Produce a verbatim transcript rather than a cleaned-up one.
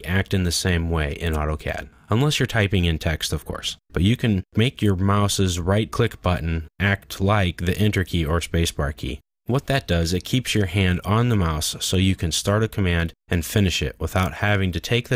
act in the same way in AutoCAD. Unless you're typing in text, of course. But you can make your mouse's right-click button act like the Enter key or spacebar key. What that does, it keeps your hand on the mouse so you can start a command and finish it without having to take the